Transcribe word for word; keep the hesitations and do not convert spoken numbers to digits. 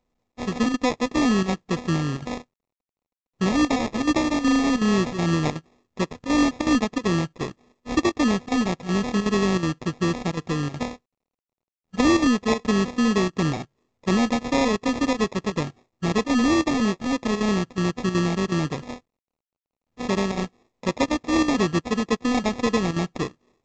自然とオペラになってしまいます。ナンバーアンダーラインナインミュージアムは、特定のファンだけでなく、すべてのファンが楽しめるように工夫されています。どんなに遠くに住んでいても、この場所を訪れることで、まるでメンバーに会えたような気持ちになれるのです。それは、ここが単なる物理的な場所ではなく、